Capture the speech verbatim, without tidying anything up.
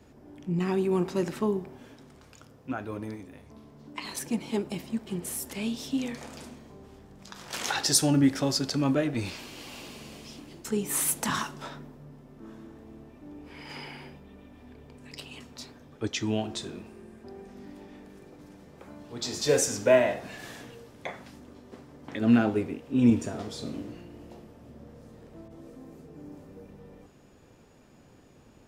Now you want to play the fool? I'm not doing anything. Asking him if you can stay here. I just want to be closer to my baby. Please stop. I can't. But you want to. Which is just as bad. And I'm not leaving anytime soon.